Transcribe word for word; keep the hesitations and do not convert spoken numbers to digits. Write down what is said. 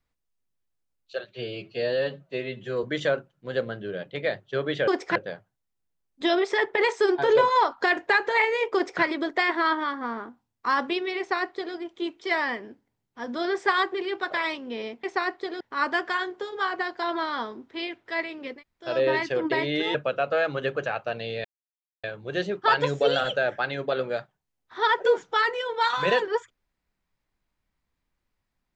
चल ठीक है, तेरी जो भी शर्त मुझे मंजूर है, ठीक है, जो भी कुछ शर्त है। जो भी शर्त, पहले सुन तो लो, करता तो है नहीं कुछ, खाली बोलता है हाँ हाँ हाँ। आप भी मेरे साथ चलोगे किचन, दोनों साथ मिलके पकाएंगे, साथ चलो, आधा काम तुम आधा काम हम, फिर करेंगे। नहीं तो अरे भाई तुम बैठो। पता तो है मुझे कुछ आता नहीं है, मुझे सिर्फ हाँ, पानी तो उबालना आता है, पानी उबालूंगा। हाँ तो पानी उबाल मेरे...